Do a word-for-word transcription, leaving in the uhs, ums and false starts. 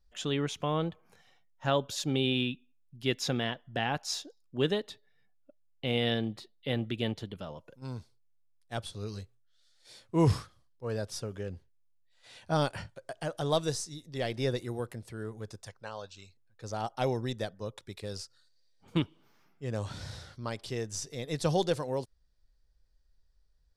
actually respond helps me get some at bats with it and and begin to develop it. Mm, absolutely. Ooh, boy, that's so good. Uh, I, I love this, the idea that you're working through with the technology, because I, I will read that book because, you know, my kids, and it's a whole different world.